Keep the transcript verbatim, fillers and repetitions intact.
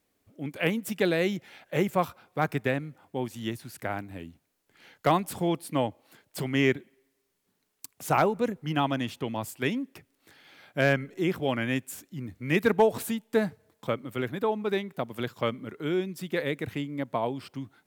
Und einzig allein einfach wegen dem, weil sie Jesus gerne haben. Ganz kurz noch zu mir selber. Mein Name ist Thomas Link. Ähm, ich wohne jetzt in Niederbochsitten. Könnte man vielleicht nicht unbedingt, aber vielleicht könnte man Oensingen, Egerkingen, Baustu,